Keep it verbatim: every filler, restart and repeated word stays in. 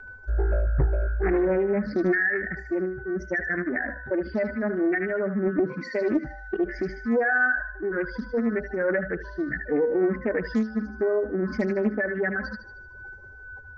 a nivel nacional así se ha cambiado. Por ejemplo, en el año dos mil dieciséis existía el registro de investigadores Regina. En este registro inicialmente había más